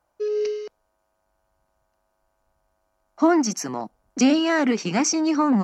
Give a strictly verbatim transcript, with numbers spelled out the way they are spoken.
本日も ジェイアール 東日本